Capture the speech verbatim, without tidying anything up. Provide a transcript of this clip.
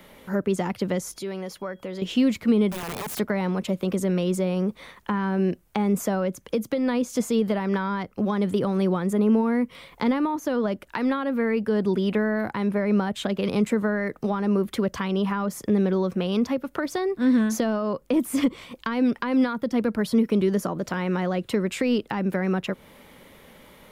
herpes activists doing this work. There's a huge community on Instagram, which I think is amazing. Um, and so it's it's been nice to see that I'm not one of the only ones anymore. And I'm also like, I'm not a very good leader. I'm very much like an introvert, want to move to a tiny house in the middle of Maine type of person. Mm-hmm. So it's I'm I'm not the type of person who can do this all the time. I like to retreat. I'm very much a